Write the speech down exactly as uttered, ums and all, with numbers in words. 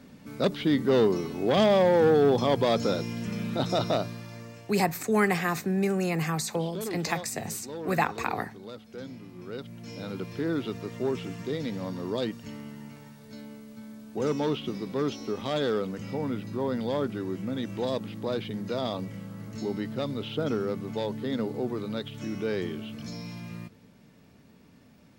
Up she goes. Wow, how about that? We had four and a half million households in Texas without power. The left end of the rift, and it appears that the force is gaining on the right. Where most of the bursts are higher and the cone is growing larger with many blobs splashing down, will become the center of the volcano over the next few days.